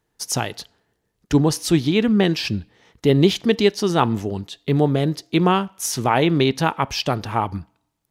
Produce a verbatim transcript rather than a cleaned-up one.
Zeit. Du musst zu jedem Menschen, der nicht mit dir zusammen wohnt, im Moment immer zwei Meter Abstand haben.